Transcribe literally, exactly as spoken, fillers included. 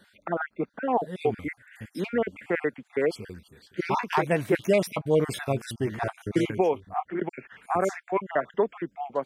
αλλά και παραγωγή είναι εξαιρετικές. Αδελφικές θα μπορούσε να τις πει κάποιος. Ακριβώς, ακριβώς. Άρα λοιπόν αυτό το υπόβαθρο